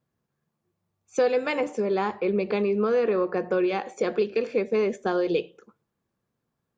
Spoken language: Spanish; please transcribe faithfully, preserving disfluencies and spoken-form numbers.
Sólo en Venezuela el mecanismo de revocatoria se aplica al jefe de Estado electo.